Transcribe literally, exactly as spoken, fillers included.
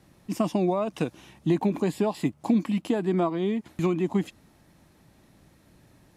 mille cinq cents watts, les compresseurs c'est compliqué à démarrer, ils ont des coefficients